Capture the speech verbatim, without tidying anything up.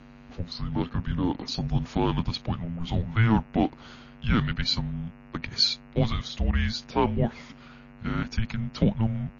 obviously not going to be something fun at this point when we're all there, but yeah, maybe some, I guess, positive stories. Tamworth uh, taking Tottenham